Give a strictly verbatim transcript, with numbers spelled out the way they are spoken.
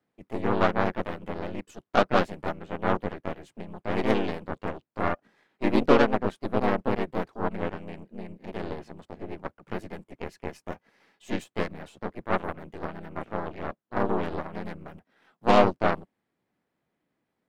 sitten jollain aikajänteellä lipsut takaisin tämmöisen autoritarismiin, mutta edelleen toteuttaa hyvin todennäköisesti Venäjän perinteet huomioiden niin, niin edelleen semmoista hyvin vaikka presidenttikeskeistä systeemiä, jossa toki parlamentilla on enemmän roolia, alueella on enemmän valtaa.